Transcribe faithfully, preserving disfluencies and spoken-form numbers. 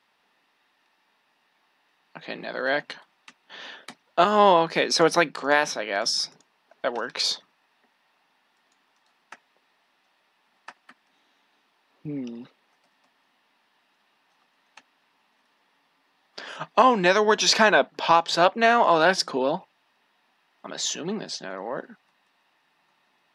Okay, netherrack. Oh, okay, so it's like grass, I guess. That works. Hmm. Oh, netherwort just kind of pops up now? Oh, that's cool. I'm assuming that's netherwort.